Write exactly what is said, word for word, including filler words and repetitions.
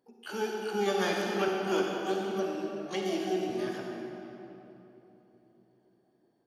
คือ คือยังไง คือมันเกิดเรื่องที่มันไม่ดีขึ้น อย่างเงี้ยครับ